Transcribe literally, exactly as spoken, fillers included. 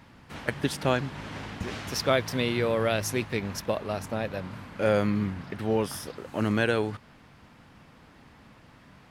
at this time. Describe to me your uh, sleeping spot last night then. Um, it was on a meadow